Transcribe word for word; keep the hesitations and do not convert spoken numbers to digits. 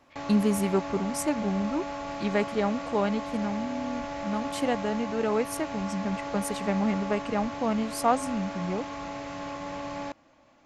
invisível por um segundo e vai criar um clone que não, não tira dano e dura oito segundos. Então, tipo, quando você estiver morrendo, vai criar um clone sozinho, entendeu?